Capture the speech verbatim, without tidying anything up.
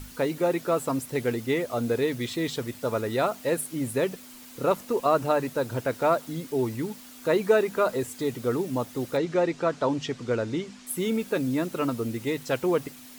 ಕೈಗಾರಿಕಾ ಸಂಸ್ಥೆಗಳಿಗೆ ಅಂದರೆ ವಿಶೇಷ ವಿತ್ತ ವಲಯ ಎಸ್ಇಝೆಡ್, ರಫ್ತು ಆಧಾರಿತ ಘಟಕ ಇಒಯು, ಕೈಗಾರಿಕಾ ಎಸ್ಟೇಟ್ಗಳು ಮತ್ತು ಕೈಗಾರಿಕಾ ಟೌನ್ಶಿಪ್ಗಳಲ್ಲಿ ಸೀಮಿತ ನಿಯಂತ್ರಣದೊಂದಿಗೆ ಚಟುವಟಿ